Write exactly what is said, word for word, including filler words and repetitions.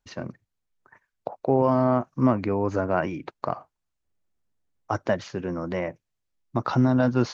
ですよね。ここは、まあ餃子がいいとかあったりするので、まあ必ず